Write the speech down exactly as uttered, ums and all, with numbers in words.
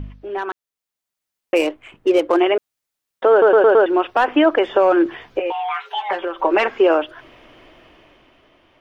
una manera de ver y de poner en todo, todo, todo el mismo espacio, que son eh, las tiendas, los comercios,